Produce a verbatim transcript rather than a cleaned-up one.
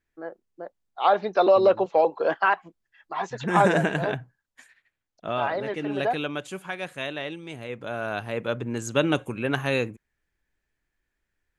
ما ما عارف أنت اللي هو الله إمم. يكون في عونكم عارف ما حسيتش بحاجة يعني فاهم؟ آه، مع إن لكن الفيلم لكن ده لمّا تشوف حاجة خيال علمي هيبقى هيبقى بالنسبة لنا كلنا حاجة جديدة.